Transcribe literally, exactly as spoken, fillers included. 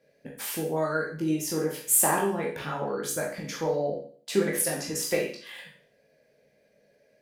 for these sort of satellite powers that control, to an extent, his fate.